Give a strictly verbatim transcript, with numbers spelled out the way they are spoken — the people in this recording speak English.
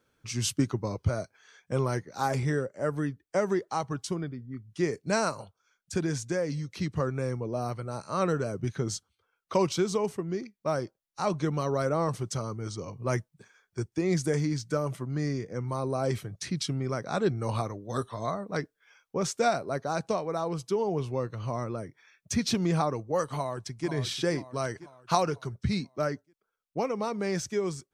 You speak about, Pat, and like I hear every every opportunity you get. Now, to this day, you keep her name alive, and I honor that because Coach Izzo, for me, like I'll give my right arm for Tom Izzo. Like the things that he's done for me in my life and teaching me, like I didn't know how to work hard. Like, what's that? Like I thought what I was doing was working hard. Like teaching me how to work hard, to get hard, in shape, like how to compete. Like one of my main skills